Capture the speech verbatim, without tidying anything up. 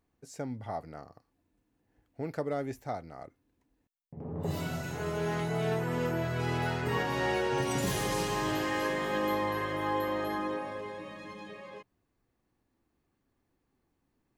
ਸੰਭਾਵਨਾ। ਹੁਣ ਖਬਰਾਂ ਵਿਸਥਾਰ ਨਾਲ।